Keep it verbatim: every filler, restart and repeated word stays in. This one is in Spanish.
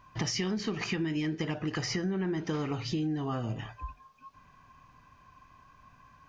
La estación surgió mediante la aplicación de una metodología innovadora.